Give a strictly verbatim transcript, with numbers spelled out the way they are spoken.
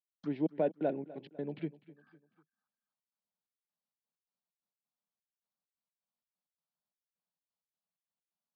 Je peux jouer au paddle à longueur de journée non plus.